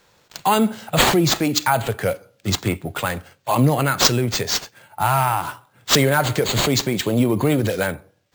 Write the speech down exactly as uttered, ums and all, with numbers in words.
I'm a free speech advocate, these people claim, but I'm not an absolutist. Ah, so you're an advocate for free speech when you agree with it then?